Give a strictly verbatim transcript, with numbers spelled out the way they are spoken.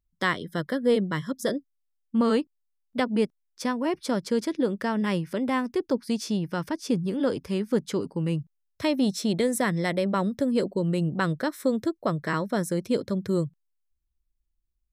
tải và các game bài hấp dẫn mới. Đặc biệt, trang web trò chơi chất lượng cao này vẫn đang tiếp tục duy trì và phát triển những lợi thế vượt trội của mình. Thay vì chỉ đơn giản là đánh bóng thương hiệu của mình bằng các phương thức quảng cáo và giới thiệu thông thường.